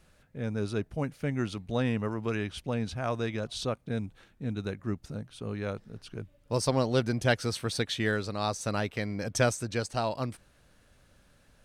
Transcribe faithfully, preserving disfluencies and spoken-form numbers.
And as they point fingers of blame, everybody explains how they got sucked in into that group thing. So, yeah, that's good. Well, someone that lived in Texas for six years in Austin, I can attest to just how unfortunate